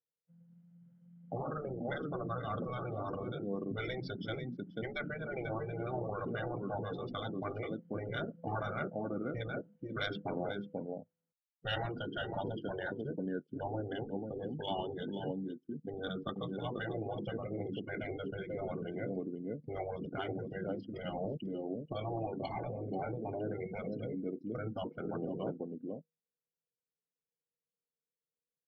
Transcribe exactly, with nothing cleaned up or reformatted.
அப்புறம் நீங்க மேல் பண்ண பாருங்க. அடுத்ததான் நீங்க வர்றது ஒரு பில்லிங் செக்ஷன். இந்த பேஜ்ல நீங்க வந்தீங்கன்னா உங்களோட பேமெண்ட் ப்ராசஸ் செலக்ட் பண்ணி நீங்க ஆர்டரை ஆர்டர் இதை பிளேஸ் பண்ணுவோம் பிளேஸ் பண்ணுவோம் பேமெண்ட் செக்ஷன் ப்ராசஸ் பண்ணியாச்சு பண்ணியாச்சு டொமைன் நேம் டொமைன் நேம் வாங்கிடலாம் வாங்கியாச்சு. நீங்க சக்ஸஸ்ஃபுல்லாக பேமெண்ட் முடிச்ச பிறகு நீங்க ஸ்ட்ரெயிட்டா இந்த பேஜுக்கு வருவீங்க வருவீங்க இங்க உங்களுக்கு டைம் பேஜ் டிஸ்ப்ளே ஆகும் டிஸ்ப்ளே ஆகும். அதெல்லாம் உங்களுக்கு ஆர்டர் வந்து ஆட் பண்ணவே நீங்க இந்த இடத்துல இந்த இடத்துல பிரிண்ட் ஆப்ஷன் பண்ணிக்கலாம் பண்ணிக்கலாம்